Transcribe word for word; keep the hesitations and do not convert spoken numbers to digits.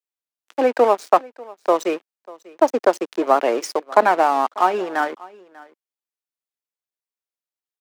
Eli tulossa tosi, tosi, tosi, tosi kiva reissu. Kanada on aina